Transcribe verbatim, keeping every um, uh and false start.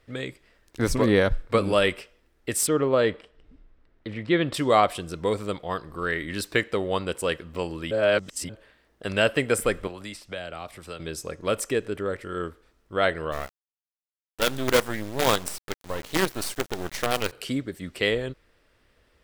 make. This one, yeah. But like, it's sort of like, if you're given two options and both of them aren't great, you just pick the one that's like the least bad. And I think that's like the least bad option for them is like, let's get the director of Ragnarok. Let him do whatever he wants, but like, here's the script that we're trying to keep if you can.